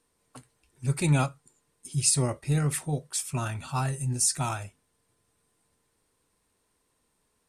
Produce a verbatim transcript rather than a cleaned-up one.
Looking up, he saw a pair of hawks flying high in the sky.